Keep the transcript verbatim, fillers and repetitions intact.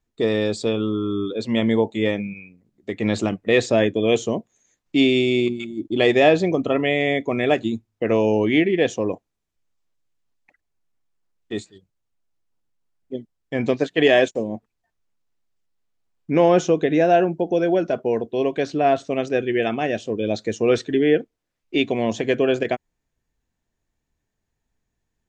que es, el, es mi amigo quien, de quien es la empresa y todo eso. Y, y la idea es encontrarme con él allí, pero ir, iré solo. Sí, sí. Bien. Entonces quería eso. No, eso, quería dar un poco de vuelta por todo lo que es las zonas de Riviera Maya sobre las que suelo escribir. Y como sé que tú eres de